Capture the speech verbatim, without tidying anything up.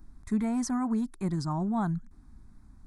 Two days or a week, it is all one.